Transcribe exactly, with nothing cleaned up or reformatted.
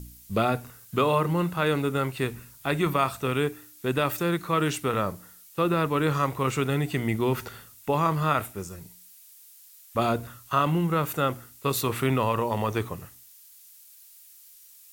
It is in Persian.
بعد به آرمان پیام دادم که اگه وقت داره به دفتر کارش برم تا درباره همکار شدنی که میگفت با هم حرف بزنیم. بعد حموم رفتم تا سفره نهار رو آماده کنم.